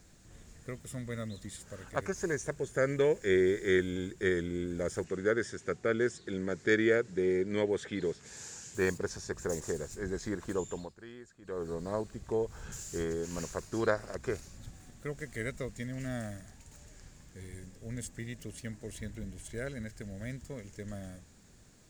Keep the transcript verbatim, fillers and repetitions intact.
Creo que son buenas noticias para que... ¿A qué se le está apostando eh, el, el, las autoridades estatales en materia de nuevos giros de empresas extranjeras? Es decir, giro automotriz, giro aeronáutico, eh, manufactura, ¿a qué? Creo que Querétaro tiene una, eh, un espíritu cien por ciento industrial en este momento. El tema